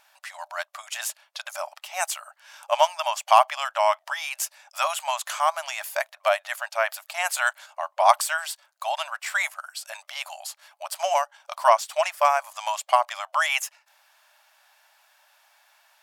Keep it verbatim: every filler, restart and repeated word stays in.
purebred pooches to develop cancer. Among the most popular dog breeds, those most commonly affected by different types of cancer are boxers, golden retrievers, and beagles. What's more, across twenty-five of the most popular breeds,